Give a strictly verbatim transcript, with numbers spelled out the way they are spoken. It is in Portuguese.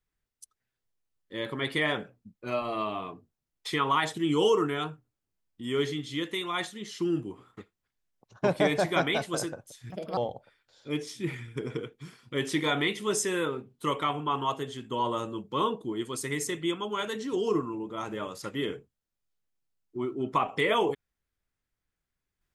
É, como é que é? Ah, tinha lastro em ouro, né? E hoje em dia tem lastro em chumbo. Porque antigamente você. Bom, anti- Antigamente você trocava uma nota de dólar no banco e você recebia uma moeda de ouro no lugar dela, sabia? O, o papel